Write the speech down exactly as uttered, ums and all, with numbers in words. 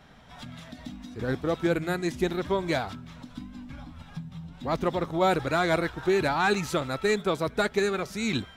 Será el propio Hernández quien reponga. cuatro por jugar, Braga recupera, Alisson, atentos, ataque de Brasil.